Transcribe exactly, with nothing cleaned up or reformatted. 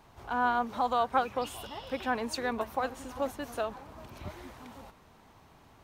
Um, although I'll probably post a picture on Instagram before this is posted, so